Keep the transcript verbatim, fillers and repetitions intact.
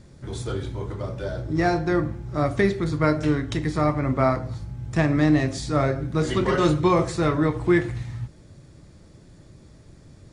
Studies book about that. Yeah, they're, uh, Facebook's about to kick us off in about ten minutes. Uh, let's Any look questions? at those books uh, real quick.